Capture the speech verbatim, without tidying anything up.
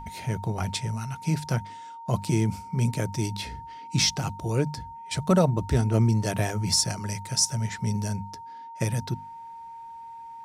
Kovács Évának hívták, aki minket így istápolt, és akkor abban a pillanatban mindenre visszaemlékeztem, és mindent helyre tudtam